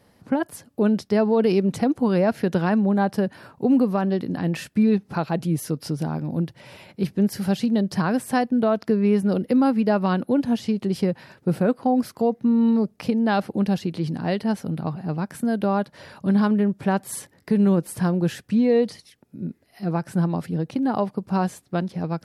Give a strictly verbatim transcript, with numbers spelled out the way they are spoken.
Platz und der wurde eben temporär für drei Monate umgewandelt in ein Spielparadies sozusagen. Und ich bin zu verschiedenen Tageszeiten dort gewesen und immer wieder waren unterschiedliche Bevölkerungsgruppen, Kinder unterschiedlichen Alters und auch Erwachsene dort und haben den Platz genutzt, haben gespielt. Erwachsene haben auf ihre Kinder aufgepasst, manche Erwachsene